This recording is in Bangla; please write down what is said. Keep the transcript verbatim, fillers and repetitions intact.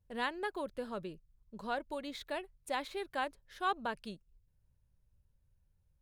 রান্না করতে হবে, ঘর পরিষ্কার, চাষের কাজ সব বাকি।